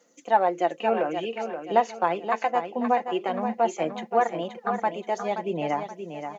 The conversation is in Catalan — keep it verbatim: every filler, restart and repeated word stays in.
Treballs arqueològics, l'espai ha quedat convertit en un passeig guarnit amb petites jardineres.